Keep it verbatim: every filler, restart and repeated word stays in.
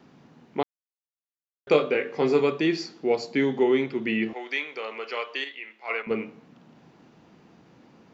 thought that Conservatives was still going to be holding the majority in Parliament.